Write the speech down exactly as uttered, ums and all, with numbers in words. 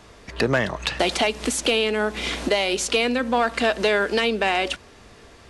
Amount. They take the scanner, they scan their barcode, their name badge.